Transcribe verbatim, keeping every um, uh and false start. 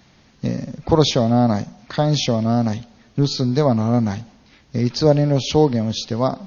えー、殺してはならない、姦してはならない、盗んではならない、偽りの証言をしては